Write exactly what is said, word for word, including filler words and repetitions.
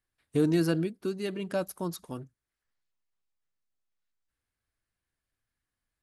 Reunir os amigos tudo e ia brincar de esconde-esconde.